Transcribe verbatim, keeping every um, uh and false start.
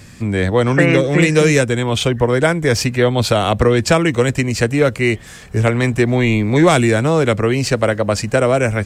Bueno, un lindo, sí, sí, un lindo día tenemos hoy por delante, así que vamos a aprovecharlo y con esta iniciativa que es realmente muy, muy válida, ¿no?, de la provincia para capacitar a varias